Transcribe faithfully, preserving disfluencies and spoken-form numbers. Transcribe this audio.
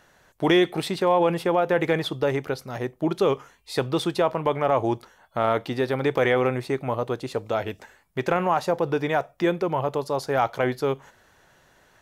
पुढे कृषी सेवा, वनसेवा त्या ठिकाणी सुद्धा हे प्रश्न आहेत. पुढचं शब्दसूची आपण बघणार आहोत की ज्याच्यामध्ये पर्यावरणविषयी एक महत्त्वाचे शब्द आहेत. मित्रांनो, अशा पद्धतीने अत्यंत महत्त्वाचं असं हे अकरावीचं